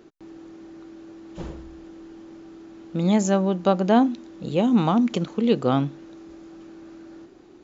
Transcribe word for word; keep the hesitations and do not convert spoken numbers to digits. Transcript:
меня зовут богдан я мамкин хулиган